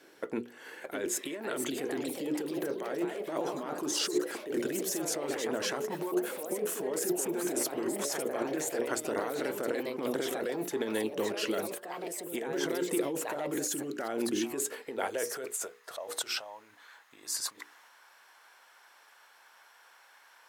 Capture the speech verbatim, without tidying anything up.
Als ehrenamtlicher Delegierter mit dabei war auch Markus Schuck, Betriebsseelsorger in Aschaffenburg und Vorsitzender des Berufsverbandes der Pastoralreferenten und Referentinnen in Deutschland. Er beschreibt die Aufgabe des synodalen Weges in aller Kürze. Draufzuschauen, wie ist es mit